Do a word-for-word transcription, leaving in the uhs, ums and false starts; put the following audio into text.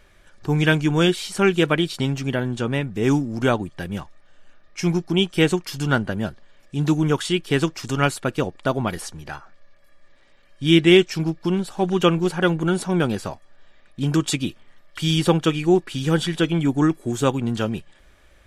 동일한 규모의 시설 개발이 진행 중이라는 점에 매우 우려하고 있다며 중국군이 계속 주둔한다면 인도군 역시 계속 주둔할 수밖에 없다고 말했습니다. 이에 대해 중국군 서부전구 사령부는 성명에서 인도 측이 비이성적이고 비현실적인 요구를 고수하고 있는 점이